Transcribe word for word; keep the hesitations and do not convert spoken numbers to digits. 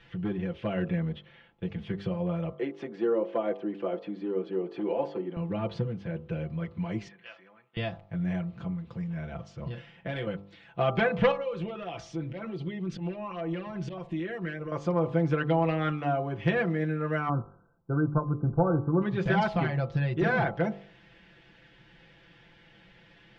forbid you have fire damage, they can fix all that up. eight six zero, five three five, two zero zero two. Also, you know, Rob Simmons had uh, like mice in the ceiling. Yeah. And they had him come and clean that out. So, yeah. Anyway, uh, Ben Proto is with us. And Ben was weaving some more uh, yarns off the air, man, about some of the things that are going on uh, with him in and around the Republican Party. So let me just Ben's ask you. Ben's fired up today, too. Yeah, Ben.